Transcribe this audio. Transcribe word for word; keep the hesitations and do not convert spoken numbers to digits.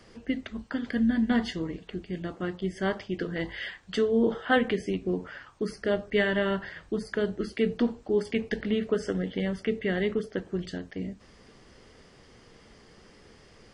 पे तवक्कल करना ना छोड़े, क्योंकि अल्लाह पाक के साथ ही तो है जो हर किसी को उसका प्यारा, उसका उसके दुख को, उसकी तकलीफ को समझते हैं, उसके प्यारे को उस तक पहुंचाते हैं।